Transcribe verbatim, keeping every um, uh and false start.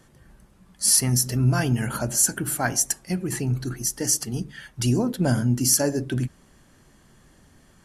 Since the miner had sacrificed everything to his destiny, the old man decided to be